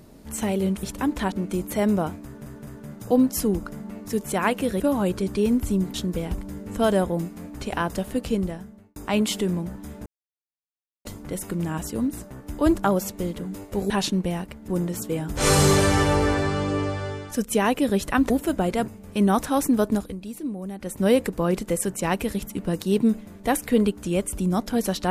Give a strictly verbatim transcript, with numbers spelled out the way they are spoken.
Zeilenlicht am dritten Dezember. Umzug. Sozialgericht für heute den Siemtschenberg. Förderung. Theater für Kinder. Einstimmung des Gymnasiums und Ausbildung. Beruf Haschenberg. Bundeswehr. Sozialgericht am Rufe bei der In Nordhausen wird noch in diesem Monat das neue Gebäude des Sozialgerichts übergeben. Das kündigte jetzt die Nordhäuser Stadt